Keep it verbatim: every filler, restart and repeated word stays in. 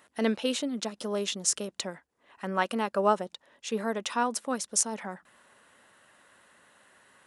An impatient ejaculation escaped her, and like an echo of it, she heard a child's voice beside her.